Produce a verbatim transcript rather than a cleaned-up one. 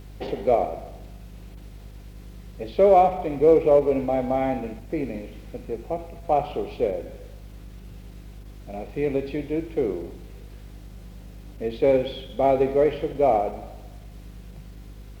of God. It so often goes over in my mind and feelings that the, what the apostle said, and I feel that you do too. It says, by the grace of God,